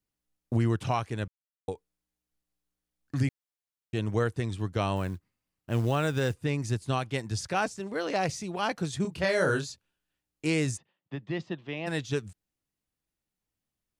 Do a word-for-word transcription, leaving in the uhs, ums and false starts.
we were talking about and where things were going. And one of the things that's not getting discussed, and really I see why, because who cares, is the disadvantage that